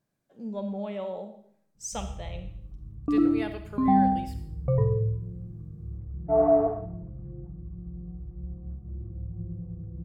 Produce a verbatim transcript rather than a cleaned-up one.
Lamoille something. Didn't we have a premiere at least?